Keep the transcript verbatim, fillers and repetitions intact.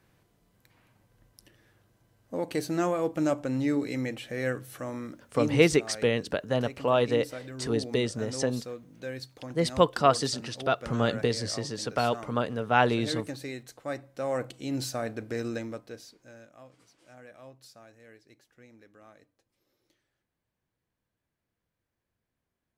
Okay, so now I open up a new image here from from his experience, but then applied it to his business. And, and this podcast isn't just about promoting businesses; it's about sun. promoting the values. So here of you can see it's quite dark inside the building, but this uh, out, area outside here is extremely bright.